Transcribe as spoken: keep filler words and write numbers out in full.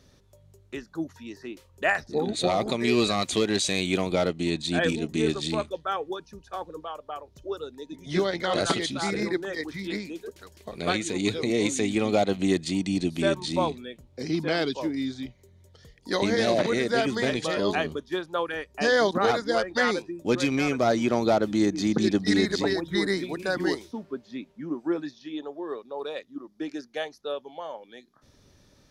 is goofy as hell. That's goofy. So how come you was on Twitter saying you don't gotta be a G D hey, to be a G? Who gives a fuck about what you talking about about on Twitter, nigga? You, you ain't gotta be a G D to be a G D. No, like he said, you, yeah, he said you don't gotta be a G D to be a G. And he mad at you, Easy. Yo, hell, what does that mean? Hey, but just know that. Hell, what does that mean? What do you mean by you don't gotta be a G D to be a G? What that mean? You a super G. You the realest G in the world. Know that. You the biggest gangster of them all, nigga.